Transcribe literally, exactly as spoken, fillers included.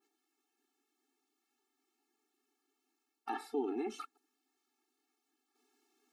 あ、そうね。